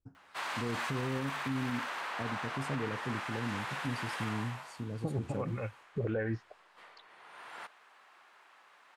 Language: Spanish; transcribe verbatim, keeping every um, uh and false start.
De hecho, mm, ahorita que salió la película de Minecraft, no sé si, si la has No, escuchado. no, no la he visto.